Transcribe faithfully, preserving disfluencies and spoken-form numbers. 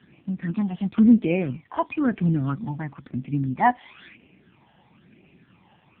당첨자신 두 분께 커피와 도넛 모바일 쿠폰 드립니다.